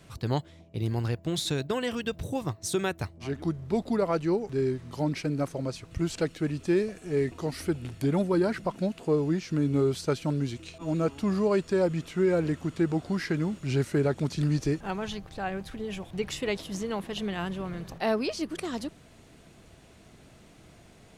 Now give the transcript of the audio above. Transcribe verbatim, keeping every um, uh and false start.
Élément de réponse dans les rues de Provins ce matin. J'écoute beaucoup la radio, des grandes chaînes d'information, plus l'actualité. Et quand je fais des longs voyages, par contre, euh, oui, je mets une station de musique. On a toujours été habitués à l'écouter beaucoup chez nous. J'ai fait la continuité. Alors moi, j'écoute la radio tous les jours. Dès que je fais la cuisine, en fait, je mets la radio en même temps. Euh, oui, j'écoute la radio.